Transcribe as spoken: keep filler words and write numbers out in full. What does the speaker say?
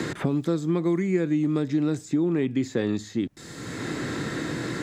Fantasmagoria di immaginazione e di sensi.